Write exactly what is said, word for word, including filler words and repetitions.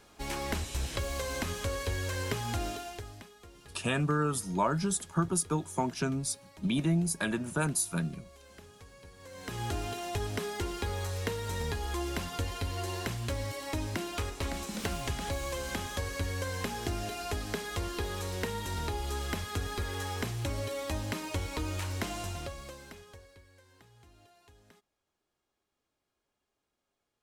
Canberra's largest purpose-built functions, meetings, and events venue.